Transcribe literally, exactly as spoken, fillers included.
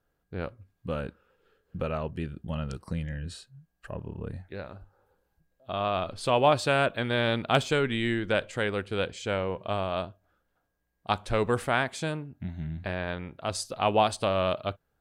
Yeah. But but I'll be one of the cleaners probably. Yeah. Uh, so I watched that, and then I showed you that trailer to that show, uh, October Faction, mm-hmm. and I, I watched a, a